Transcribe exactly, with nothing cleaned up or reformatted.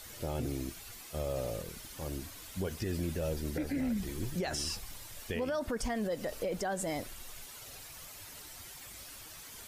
on uh, on what Disney does and does not do. Yes. They, well, they'll pretend that it doesn't.